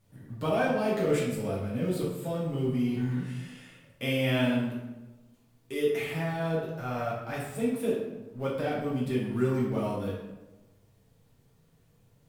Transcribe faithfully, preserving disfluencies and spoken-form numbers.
But I like Ocean's Eleven. It was a fun movie, mm-hmm. and it had, uh, I think that what that movie did really well, that